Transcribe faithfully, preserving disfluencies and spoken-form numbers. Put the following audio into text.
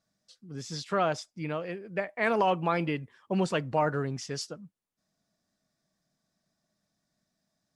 This is trust, you know, it, that analog minded, almost like bartering system.